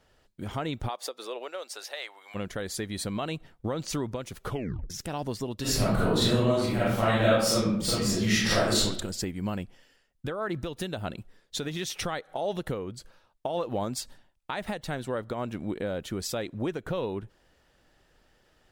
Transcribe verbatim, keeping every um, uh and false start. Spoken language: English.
Honey pops up his little window and says, hey, we want to try to save you some money. Runs through a bunch of codes. It's got all those little discount codes. The other ones you gotta find out. Some somebody said you should try this one. It's going to save you money. They're already built into Honey. So they just try all the codes all at once. I've had times where I've gone to, uh, to a site with a code,